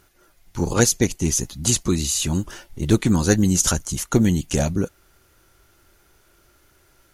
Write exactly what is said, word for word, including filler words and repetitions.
Pour respecter cette disposition, les documents administratifs communicables